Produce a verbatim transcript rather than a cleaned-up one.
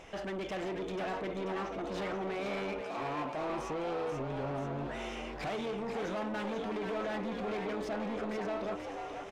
La semaine des Calzébus qui rappelle dimanche, quand j'ai remet, qu'en pensez-vous donc? Croyez-vous que je vende ma vie tous les jours lundi, tous les jours samedi comme les autres?